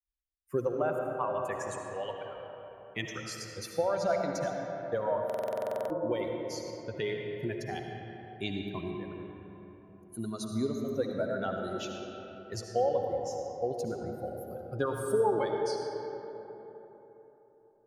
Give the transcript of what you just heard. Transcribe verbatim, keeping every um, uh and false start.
For the left, politics is all about interests. As far as I can tell, there are ways that they can attack Amy Coney Barrett. And the most beautiful thing about her nomination is all of these ultimately fall flat. But there are four ways